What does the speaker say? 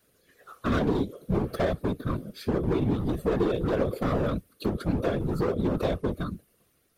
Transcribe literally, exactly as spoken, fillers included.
阿里犹太会堂是位于以色列耶路撒冷旧城的一座犹太会堂。